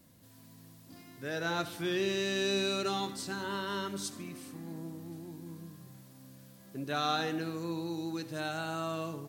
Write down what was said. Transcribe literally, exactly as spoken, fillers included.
that I felt oft times before, and I know without